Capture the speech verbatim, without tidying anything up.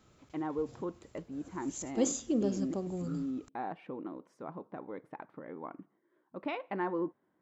And I will put the timestamp in the uh, show notes. So I hope that works out for everyone. Okay, and I will